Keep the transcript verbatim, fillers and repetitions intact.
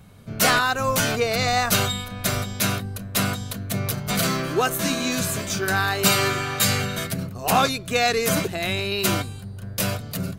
God, oh yeah. What's the use of trying? All you get is pain.